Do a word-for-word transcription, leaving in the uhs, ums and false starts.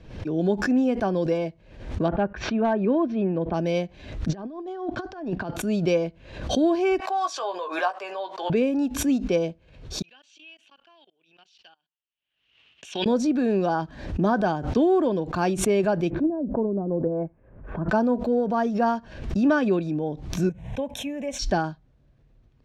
重く見えたので、私は用心のため、蛇の目を肩に担いで、砲兵交渉の裏手の土塀について、東へ坂を降りました。その時分は、まだ道路の改正ができない頃なので、坂の勾配が今よりもずっと急でした。